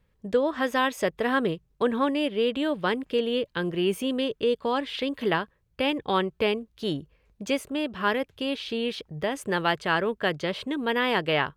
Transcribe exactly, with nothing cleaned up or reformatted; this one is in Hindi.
दो हज़ार सत्रह में उन्होंने रेडियो वन के लिए अंग्रेज़ी में एक और श्रृंखला टेन ऑन टेन की जिसमें भारत के शीर्ष दस नवाचारों का जश्न मनाया गया।